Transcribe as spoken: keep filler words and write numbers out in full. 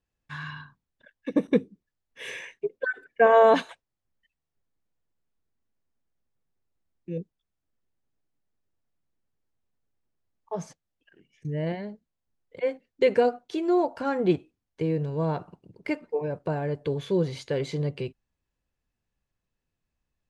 ああ。よかった。うん。あ、そうなんですね。え、で、楽器の管理っていうのは、結構やっぱりあれってお掃除したりしなきゃい